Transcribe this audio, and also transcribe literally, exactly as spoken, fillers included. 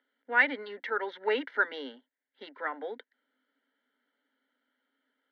"Why didn't you turtles wait for me?" he grumbled.